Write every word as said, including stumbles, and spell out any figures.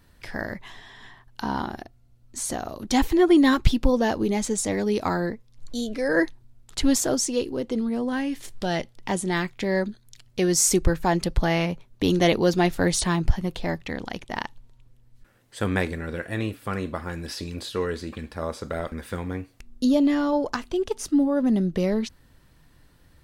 her. Uh, so definitely not people that we necessarily are eager to associate with in real life, but as an actor, it was super fun to play, being that it was my first time playing a character like that. So Megan, are there any funny behind the scenes stories that you can tell us about in the filming? You know, I think it's more of an embarrassment.